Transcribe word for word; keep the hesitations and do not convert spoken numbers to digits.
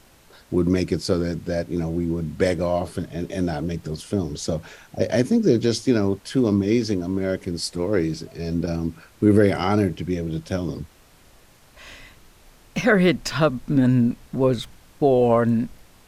would make it so that, that you know, we would beg off and, and, and not make those films. So I, I think they're just, you know, two amazing American stories, and um, we're very honored to be able to tell them. Harriet Tubman was born